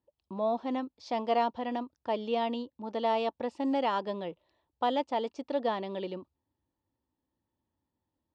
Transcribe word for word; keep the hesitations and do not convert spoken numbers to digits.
മോഹനം, ശങ്കരാഭരണം, കല്യാണി മുതലായ പ്രസന്നരാഗങ്ങൾ പല ചലച്ചിത്രഗാനങ്ങളിലും